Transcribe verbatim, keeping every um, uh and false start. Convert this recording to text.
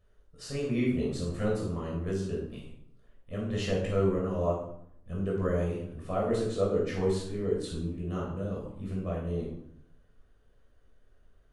The same evening some friends of mine visited me. M. de Chateau Renaud, M. de Bray, and five or six other choice spirits whom you do not know, even by name.